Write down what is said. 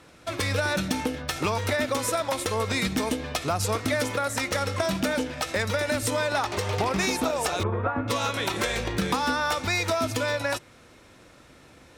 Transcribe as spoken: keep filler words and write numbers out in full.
Olvidar lo que gozamos toditos, las orquestas y cantantes en Venezuela, bonito. Saludando a mi gente, amigos venezolanos.